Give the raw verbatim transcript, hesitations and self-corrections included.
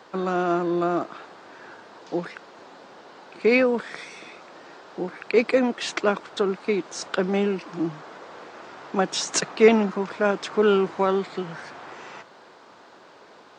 la la ul keul ul kekem kslachtul kits qamil mat tsaken kulat kul khwal